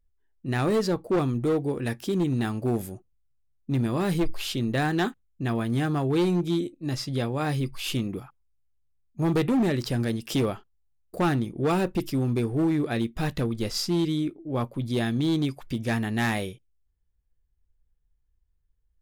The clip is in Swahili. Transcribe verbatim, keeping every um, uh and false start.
Naweza kuwa mdogo lakini nina nguvu. Nimewahi kushindana na wanyama wengi na sijawahi kushindwa. Ng'ombe dume alichanganyikiwa. Kwani wapi kiumbe huyu alipata ujasiri wa kujiamini kupigana naye?